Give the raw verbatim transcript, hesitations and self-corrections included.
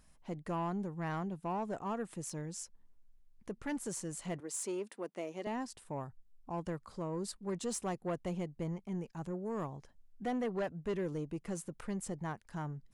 had gone the round of all the artificers. The princesses had received what they had asked for. All their clothes were just like what they had been in the other world. Then they wept bitterly because the prince had not come.